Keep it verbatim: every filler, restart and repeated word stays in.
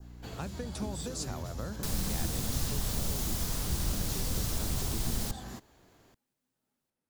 I've been told this, however.